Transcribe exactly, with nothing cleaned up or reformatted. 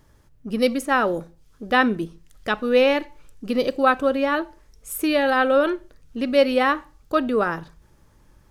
Guinée-Bissau, Gambie, Cap-Vert, Guinée équatoriale, Sierra Leone, Libéria, Côte d'Ivoire.